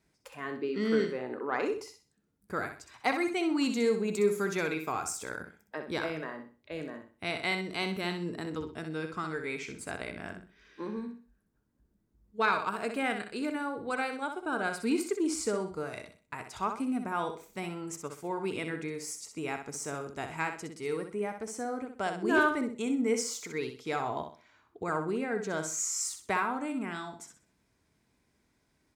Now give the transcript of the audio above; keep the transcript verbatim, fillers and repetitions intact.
can be proven mm. right. Correct. Everything we do, we do for Jodie Foster. Uh, yeah. Amen. Amen. And and and and the and the congregation said amen. Mm-hmm. Wow. Again, you know what I love about us? We used to be so good at talking about things before we introduced the episode that had to do with the episode, but we've no. been in this streak, y'all, where we are just spouting out